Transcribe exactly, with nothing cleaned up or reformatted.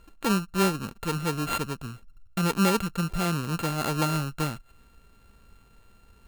something brilliant in her lucidity, and it made her companion draw a long breath.